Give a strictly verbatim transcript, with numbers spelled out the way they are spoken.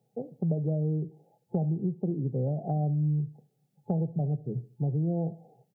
sebagai suami istri gitu ya, um, solid banget sih. Maksudnya